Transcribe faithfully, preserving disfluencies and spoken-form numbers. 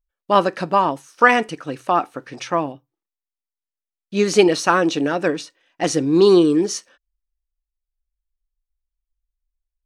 while the cabal frantically fought for control. Using Assange and others as a means